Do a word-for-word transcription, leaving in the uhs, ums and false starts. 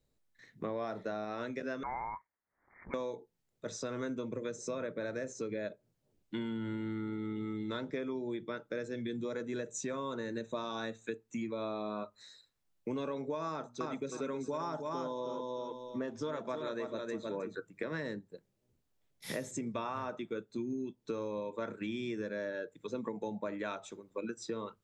Ma guarda, anche da me, io personalmente un professore per adesso che mm, anche lui, pa- per esempio, in due ore di lezione ne fa effettiva un'ora e un quarto, di Quarto, di quest'ora e un questo era un quarto, quarto, mezz'ora parla mezz'ora dei parla dei fatti suoi fatti. praticamente. È simpatico e tutto, fa ridere, tipo sempre un po' un pagliaccio quando fa lezione.